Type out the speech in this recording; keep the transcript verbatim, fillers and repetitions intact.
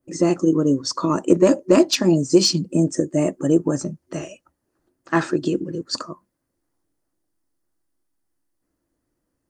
exactly what it was called. It, that, that transitioned into that, but it wasn't that. I forget what it was called.